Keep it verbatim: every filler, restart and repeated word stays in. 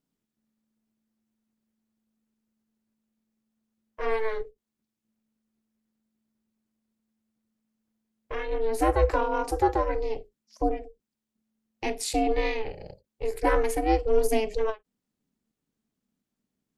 Aynen. Aynen öyle. Zaten kahvaltıda da hani full et şeyine yüklenmese bile bunun zeytini var.